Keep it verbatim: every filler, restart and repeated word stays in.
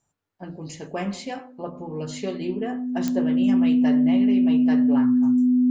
En conseqüència, la població lliure esdevenia meitat negra i meitat blanca.